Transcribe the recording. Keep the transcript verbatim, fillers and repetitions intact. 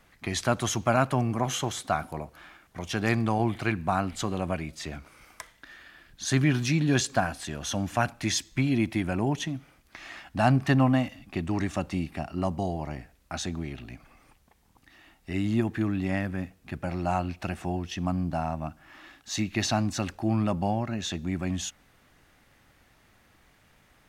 che è stato superato un grosso ostacolo, procedendo oltre il balzo dell'avarizia. Se Virgilio e Stazio son fatti spiriti veloci, Dante non è che duri fatica, labore a seguirli. E io più lieve che per l'altre foci mandava, sì che senza alcun labore seguiva in su.